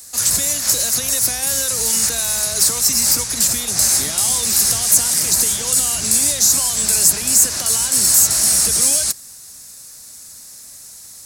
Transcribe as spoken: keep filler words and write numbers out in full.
Gespielt, ein kleiner Fehler und äh, so sind sie zurück im Spiel. Ja, und tatsächlich ist der Jona Neuenschwander ein Riesentalent. Der Bruder